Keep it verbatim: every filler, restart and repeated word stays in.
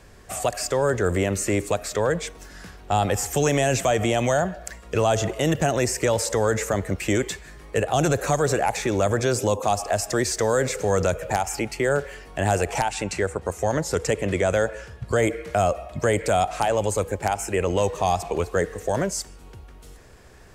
Flex Storage, or V M C Flex Storage. Um, it's fully managed by VMware. It allows you to independently scale storage from compute. It, under the covers, it actually leverages low-cost S three storage for the capacity tier and has a caching tier for performance. So taken together, great, uh, great uh, high levels of capacity at a low cost, but with great performance.